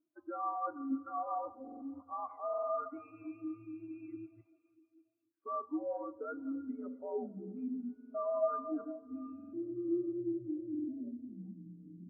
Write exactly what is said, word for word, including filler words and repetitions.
جعلناهم أحاديث فبعدا لقوم لا يؤمنون.